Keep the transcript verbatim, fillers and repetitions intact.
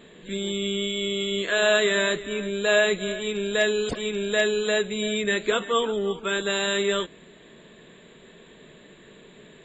في آيات الله إلا, إلا الذين كفروا فلا يغفرون